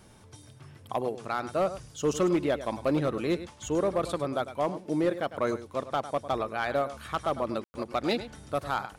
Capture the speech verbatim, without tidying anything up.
अब उपरान्त social media कम्पनीहरूले सोह्र वर्षभन्दा कम उमेरका प्रयोगकर्ता पत्ता लगाएर खाता बन्द गर्नुपर्ने तथा